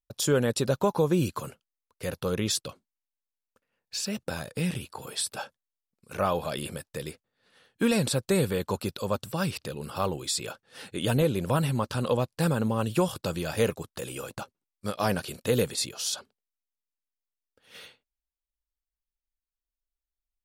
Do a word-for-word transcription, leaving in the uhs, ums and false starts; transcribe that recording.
syöneet sitä koko viikon, kertoi Risto. Sepä erikoista, Rauha ihmetteli. Yleensä T V-kokit ovat vaihtelun haluisia, ja Nellin vanhemmathan ovat tämän maan johtavia herkuttelijoita, ainakin televisiossa.